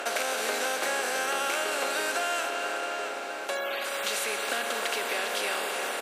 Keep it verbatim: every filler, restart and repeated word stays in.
जिसे इतना टूट के प्यार किया हो